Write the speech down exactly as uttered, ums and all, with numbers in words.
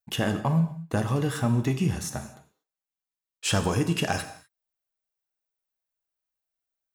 که الان در حال خمودگی هستند. شواهدی که اخ...